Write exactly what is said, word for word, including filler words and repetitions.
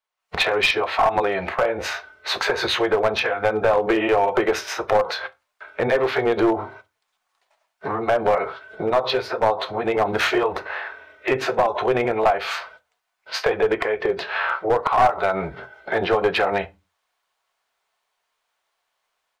cherish your family and friends. Success is with the one share, and then they'll be your biggest support in everything you do. Remember, not just about winning on the field, it's about winning in life. Stay dedicated, work hard, and enjoy the journey.